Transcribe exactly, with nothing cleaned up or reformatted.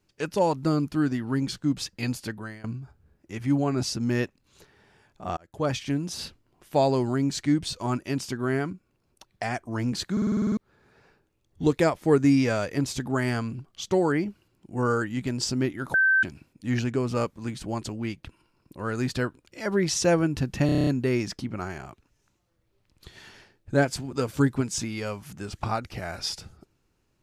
It's all done through the Ring Scoops Instagram. If you want to submit uh, questions, follow Ring Scoops on Instagram at Ring Scoop. Look out for the uh, Instagram story where you can submit your question. Usually goes up at least once a week, or at least every seven to ten days. Keep an eye out. That's the frequency of this podcast.